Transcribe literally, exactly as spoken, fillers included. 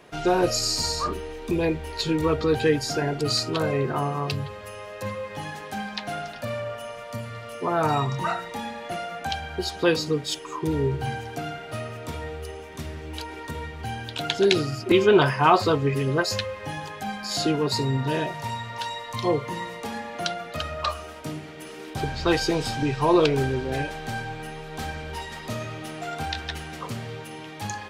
That's meant to replicate Santa's sleigh. Um. Wow. This place looks cool. There's even a house over here. Let's see what's in there. Oh. The place seems to be hollow over there.